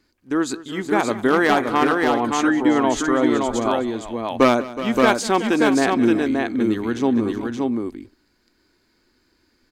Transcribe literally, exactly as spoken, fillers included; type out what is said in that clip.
There's, there's you've there's got a very iconic role. I'm sure you do in Australia, as, Australia well. as well. But, but you've got something, you've got in, that something in that movie, in the original movie. In the original movie.